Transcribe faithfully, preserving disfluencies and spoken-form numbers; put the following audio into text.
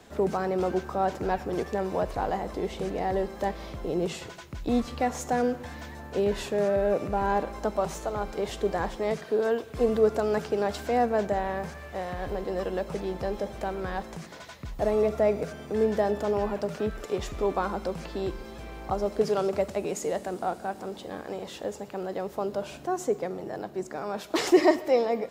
próbálni magukat, mert mondjuk nem volt rá lehetősége előtte. Én is így kezdtem, és bár tapasztalat és tudás nélkül indultam neki nagy félve, de nagyon örülök, hogy így döntöttem, mert rengeteg mindent tanulhatok itt, és próbálhatok ki azok közül, amiket egész életemben akartam csinálni, és ez nekem nagyon fontos. A tanszéken minden nap izgalmas, de tényleg